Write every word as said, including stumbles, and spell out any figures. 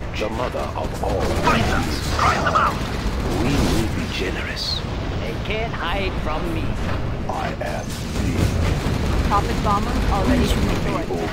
The mother of all demons. Drive them out! We will be generous. They can't hide from me. I am the... Prophet Bomber already deployed.